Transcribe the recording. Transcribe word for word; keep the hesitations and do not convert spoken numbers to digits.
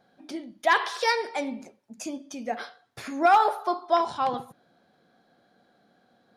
Introduction and to the Pro Football Hall of Fame.